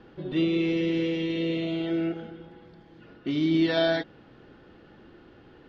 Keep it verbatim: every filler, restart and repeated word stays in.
الدين إياك